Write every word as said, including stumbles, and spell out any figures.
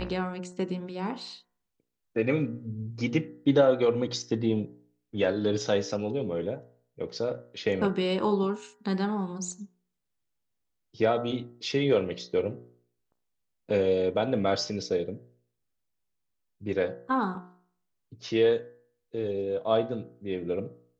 görmek istediğim bir yer? Benim gidip bir daha görmek istediğim yerleri saysam oluyor mu öyle? Yoksa şey mi? Tabii olur. Neden olmasın? Ya bir şey görmek istiyorum. Ee, ben de Mersin'i sayarım. Bire. Aa, İkiye e, Aydın diyebilirim.